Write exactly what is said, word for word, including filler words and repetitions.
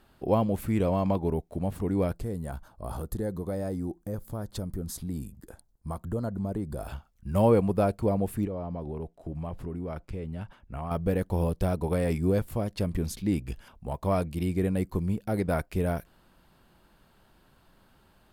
wa mũbira wa magũrũ kuma bũrũri wa Kenya wahotire ngoga ya UEFA Champions League. McDonald Mariga nowe muthaki wa mũbira wa magũrũ kuma bũrũri wa Kenya na wa mbere kũhota ngoga ya UEFA Champions League mwaka wa ngiri igĩrĩ na ikũmi agĩthakĩra